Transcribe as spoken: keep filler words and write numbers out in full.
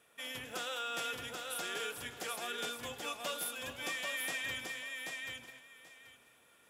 هادك سيفك على المغتصبين.